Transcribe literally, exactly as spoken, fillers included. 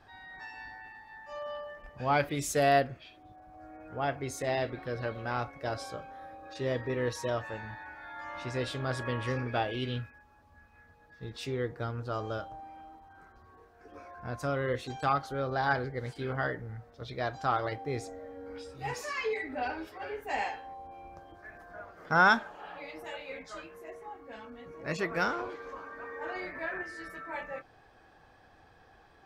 Wifey sad. Wifey sad because her mouth got so. She had bit herself and she said she must have been dreaming about eating. She chewed her gums all up. I told her if she talks real loud, it's gonna keep hurting. So she gotta talk like this. That's not your gums. What is that? Huh? Your inside of your cheeks. That's not gum. Is it? That's your gum? I thought your gum is just a part that.